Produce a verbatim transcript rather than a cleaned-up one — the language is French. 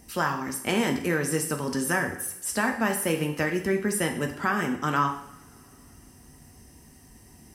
flowers, and irresistible desserts. Start by saving thirty-three percent with Prime on all